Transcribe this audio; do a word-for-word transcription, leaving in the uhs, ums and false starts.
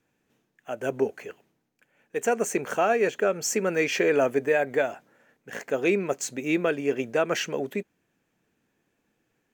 עד הבוקר. לצד השמחה יש גם סימני שאלה ודאגה. מחקרים מצביעים על ירידה משמעותית